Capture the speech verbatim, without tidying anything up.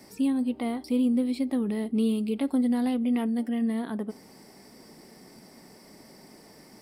C அவன்கிட்ட சரி இந்த விஷயத்த விட நீ என்கிட்ட கொஞ்ச நாளா எப்படி நடந்துக்கிறேன்னு அதை